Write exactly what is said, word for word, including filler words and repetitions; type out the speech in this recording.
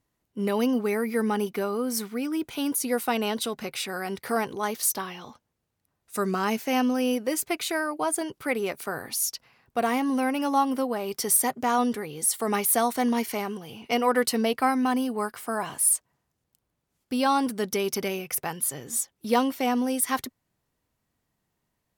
Knowing where your money goes really paints your financial picture and current lifestyle. For my family, this picture wasn't pretty at first, but I am learning along the way to set boundaries for myself and my family in order to make our money work for us. Beyond the day-to-day expenses, young families have to